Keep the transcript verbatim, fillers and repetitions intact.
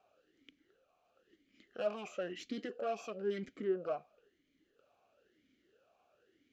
алиса, что такое сегмент круга?